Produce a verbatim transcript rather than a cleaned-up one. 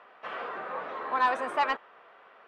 when I was in seventh